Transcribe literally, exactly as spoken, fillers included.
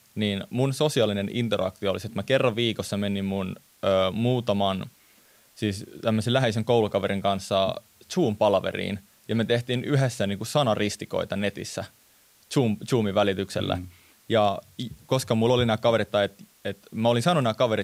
niin mun sosiaalinen interaktio oli, että mä kerran viikossa menin mun ö, muutaman, siis tämmöisen läheisen koulukaverin kanssa Zoom-palaveriin, ja me tehtiin yhdessä niin kuin sanaristikoita netissä Zoom, Zoomin välityksellä. Mm. Ja koska mulla oli nämä kaverit, tai että et mä olin sanonut nämä kaverit